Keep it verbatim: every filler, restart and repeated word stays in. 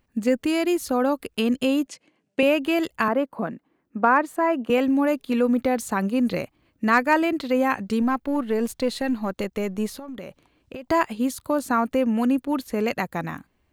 ᱡᱟᱹᱛᱤᱭᱟᱹᱨᱤ ᱥᱚᱲᱚᱠ N H ᱯᱮᱜᱮᱞ ᱟᱨᱮ ᱠᱷᱚᱱ ᱵᱟᱨᱥᱟᱭ ᱜᱮᱞ ᱢᱚᱲᱮ ᱠᱤᱞᱳᱢᱤᱴᱟᱨ ᱥᱟᱹᱜᱤᱧ ᱨᱮ ᱱᱟᱜᱟᱞᱮᱱᱰ ᱨᱮᱭᱟᱜ ᱰᱤᱢᱟᱯᱩᱨ ᱨᱮᱞ ᱥᱴᱮᱥᱚᱱ ᱦᱚᱛᱮᱛᱮ ᱫᱤᱥᱚᱢ ᱨᱮ ᱮᱴᱟᱜ ᱦᱤᱸᱥ ᱠᱚ ᱥᱟᱣᱛᱮ ᱢᱚᱱᱤᱯᱩᱨ ᱥᱮᱞᱮᱫ ᱟᱠᱟᱱᱟ ᱾